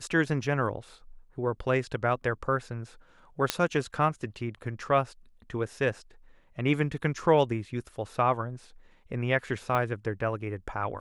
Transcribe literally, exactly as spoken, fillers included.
Ministers and generals who were placed about their persons were such as Constantine could trust to assist, and even to control these youthful sovereigns in the exercise of their delegated power.